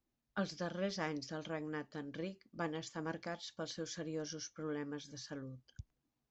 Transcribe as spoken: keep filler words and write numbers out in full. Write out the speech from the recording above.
Els darrers anys del regnat d'Enric van estar marcats pels seus seriosos problemes de salut.